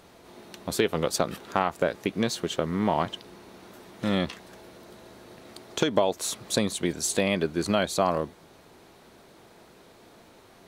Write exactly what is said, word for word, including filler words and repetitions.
I'll see if I've got something half that thickness, which I might. Yeah. Two bolts seems to be the standard. There's no sign of